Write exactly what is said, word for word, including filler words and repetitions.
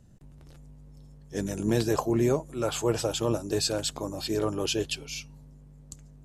En el mes de julio, las fuerzas holandesas conocieron los hechos.